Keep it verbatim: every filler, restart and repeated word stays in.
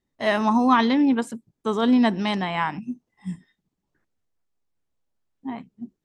آه، ما هو علمني بس بتظلي ندمانة يعني.